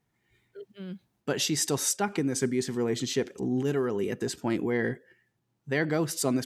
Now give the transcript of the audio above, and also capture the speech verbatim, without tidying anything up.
Mm-hmm. But she's still stuck in this abusive relationship, literally at this point, where they're ghosts on this